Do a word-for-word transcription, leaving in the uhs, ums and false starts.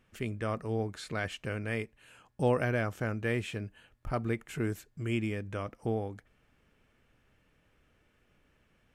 dot org slash donate or at our foundation, public truth media dot org.